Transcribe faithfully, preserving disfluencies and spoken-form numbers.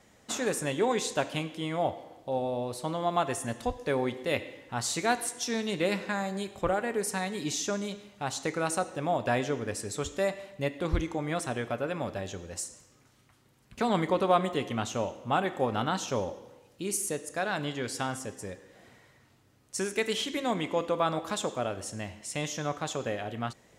ですね、用意した献金をそのままですね取っておいて、しがつ中に礼拝に来られる際に一緒にしてくださっても大丈夫です。そしてネット振り込みをされる方でも大丈夫です。今日の御言葉を見ていきましょう。マルコなな章いっ節からにじゅうさん節、続けて日々の御言葉の箇所からですね、先週の箇所でありました